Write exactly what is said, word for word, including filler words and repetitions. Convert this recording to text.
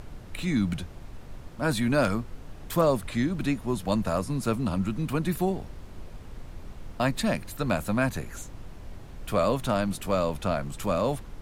Cubed. As you know, twelve cubed equals one thousand seven hundred twenty-four. I checked the mathematics. twelve times twelve times twelve